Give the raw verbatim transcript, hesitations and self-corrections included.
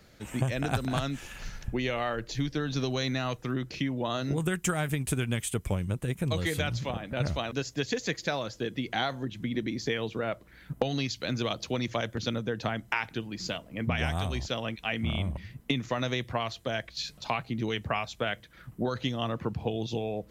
It's the end of the month. We are two-thirds of the way now through Q one. Well, they're driving to their next appointment. They can okay, listen. that's fine. That's yeah. fine. The statistics tell us that the average B two B sales rep only spends about twenty-five percent of their time actively selling. And by wow. actively selling, I mean wow. in front of a prospect, talking to a prospect, working on a proposal,